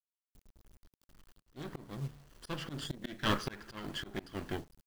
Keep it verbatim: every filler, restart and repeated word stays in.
Não há problema. Sabes quantos sindicatos é que estão? Desculpa interromper.